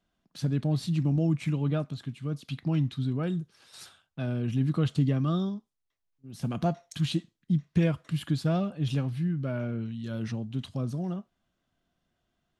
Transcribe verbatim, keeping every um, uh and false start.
Ça dépend aussi du moment où tu le regardes, parce que tu vois, typiquement Into the Wild, euh, je l'ai vu quand j'étais gamin, ça m'a pas touché hyper plus que ça, et je l'ai revu bah, il y a genre deux trois ans là.